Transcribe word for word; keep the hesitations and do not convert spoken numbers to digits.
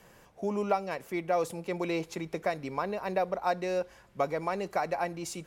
Hulu Langat. Firdaus, mungkin boleh ceritakan di mana anda berada, bagaimana keadaan di situ